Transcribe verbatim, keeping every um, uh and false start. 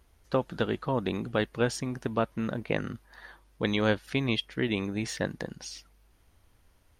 Stop the recording by pressing the button again when you have finished reading this sentence.